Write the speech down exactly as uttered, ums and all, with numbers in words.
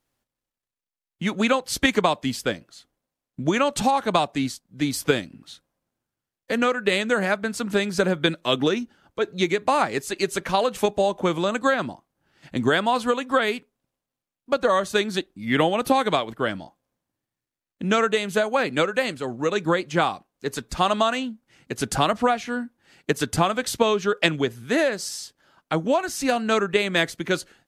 You, we don't speak about these things. We don't talk about these these things. In Notre Dame, there have been some things that have been ugly, but you get by. It's it's a college football equivalent of Grandma. And Grandma's really great, but there are things that you don't want to talk about with Grandma. And Notre Dame's that way. Notre Dame's a really great job. It's a ton of money. It's a ton of pressure. It's a ton of exposure. And with this, I want to see how Notre Dame acts because